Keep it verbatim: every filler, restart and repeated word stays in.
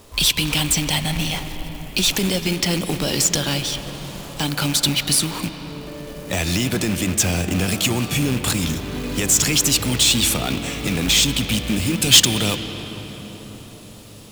Ich bin ganz in deiner Nähe. Ich bin der Winter in Oberösterreich. Wann kommst du mich besuchen? Erlebe den Winter in der Region Püen-Priel. Jetzt richtig gut Skifahren in den Skigebieten Hinterstoder